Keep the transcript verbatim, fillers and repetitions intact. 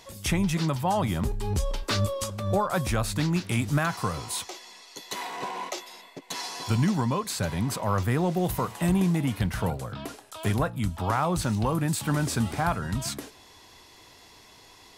changing the volume, or adjusting the eight macros. The new remote settings are available for any MIDI controller. They let you browse and load instruments and patterns,